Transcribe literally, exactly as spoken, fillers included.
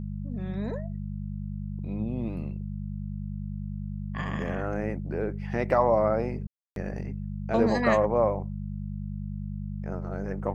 Ừm. Ừm. À. Rồi, được hai câu rồi. Kê, à, Câu được nữa một câu nè. rồi, phải hông? Rồi, thêm câu